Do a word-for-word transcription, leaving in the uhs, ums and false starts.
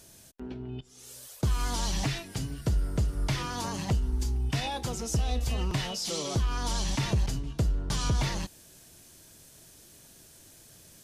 Aside from my soul, I